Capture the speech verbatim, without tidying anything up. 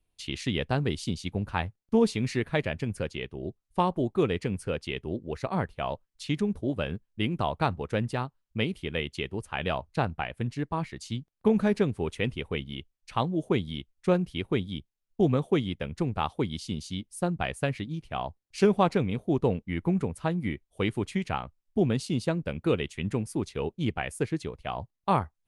企事业单位信息公开，多形式开展政策解读，发布各类政策解读五十二条，其中图文、领导干部专家、媒体类解读材料占百分之八十七。公开政府全体会议、常务会议、专题会议、部门会议等重大会议信息三百三十一条，深化证明互动与公众参与，回复区长、部门信箱等各类群众诉求一百四十九条。二、